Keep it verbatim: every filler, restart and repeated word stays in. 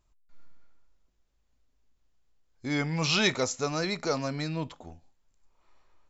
эй мужик останови ка на минутку